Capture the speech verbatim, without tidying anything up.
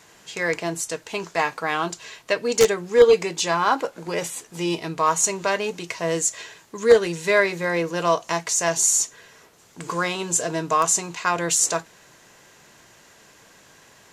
here against a pink background, that we did a really good job with the embossing buddy, because really very, very little excess grains of embossing powder stuck.